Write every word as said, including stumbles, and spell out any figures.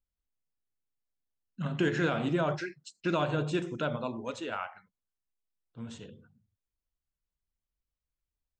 嗯，对，是的，一定要知知道一些基础代码的逻辑啊，这种东西。